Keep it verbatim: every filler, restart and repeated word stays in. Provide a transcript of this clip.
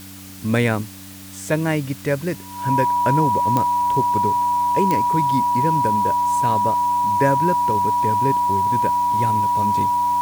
ꯃꯌꯥꯝ, ꯁꯉꯥꯏꯒꯤ ꯇꯦꯕ꯭ꯂꯦꯠ ꯍꯟꯗꯛ ꯑꯅꯧꯕ ꯑꯃ ꯊꯣꯛꯄꯗꯣ ꯑꯩꯅ ꯑꯩꯈꯣꯏꯒꯤ ꯏꯔꯝꯗꯝꯗ ꯁꯥꯕ ꯗꯦꯚꯂꯞ ꯇꯧꯕ ꯇꯦꯕ꯭ꯂꯦꯠ ꯑꯣꯏꯕꯗꯨꯗ ꯌꯥꯝꯅ ꯄꯥꯝꯖꯩ꯫